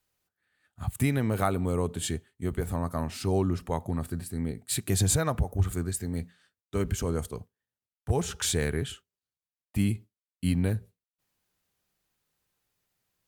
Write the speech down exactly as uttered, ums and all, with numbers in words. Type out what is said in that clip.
Αυτή είναι η μεγάλη μου ερώτηση, η οποία θέλω να κάνω σε όλους που ακούν αυτή τη στιγμή και σε σένα που ακούς αυτή τη στιγμή το επεισόδιο αυτό. Πώς ξέρεις τι είναι